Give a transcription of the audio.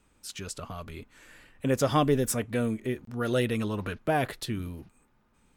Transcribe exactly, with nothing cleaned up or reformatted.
it's just a hobby. And it's a hobby that's like going, it, relating a little bit back to